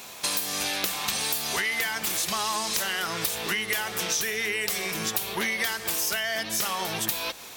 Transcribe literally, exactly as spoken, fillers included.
We got the small towns, we got the cities, we got the sad songs.